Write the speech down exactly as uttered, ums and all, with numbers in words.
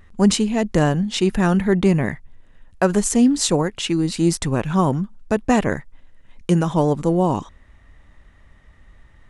When she had done, she found her dinner, of the same sort she was used to at home, but better, in the hole of the wall.